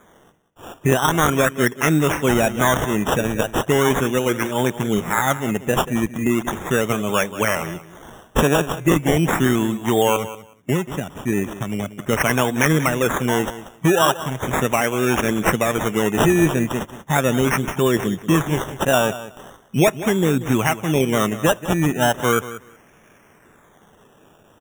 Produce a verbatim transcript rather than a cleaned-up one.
Yeah, I'm on record endlessly ad nauseum saying that stories are really the only thing we have, and the best thing we can do is to share them the right way. So let's dig into your workshop series coming up, because I know many of my listeners who are cancer survivors and survivors of rare disease and just have amazing stories in business to tell. What can they do? How can they learn? What do you offer